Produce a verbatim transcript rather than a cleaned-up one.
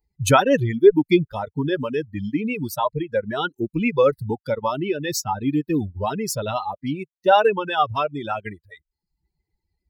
જ્યારે railway booking કારકુને મને દિલ્હીની મુસાફરી દરમિયાન ઉપલી બર્થ બુક કરવાની અને સારી રીતે ઊંઘવાની સલાહ આપી ત્યારે મને આભારની લાગણી થઈ.